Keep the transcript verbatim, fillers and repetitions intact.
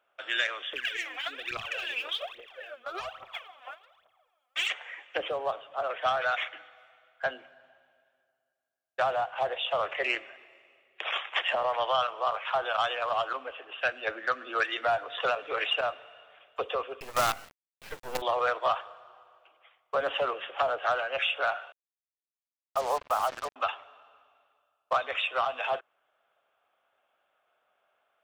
الله وسلم محمد وعلى اله وصحبه وسلم. نسأل الله سبحانه وتعالى أن جعل هذا الشهر الكريم شهر رمضان المبارك حالا علينا وعلى الأمة الإسلامية باليمن والإيمان والسلامة والإسلام والتوفيق لما يحبه الله ويرضاه، ونسأله سبحانه وتعالى أن يكشف الغمة عن الأمة وأن يكشف عن هذا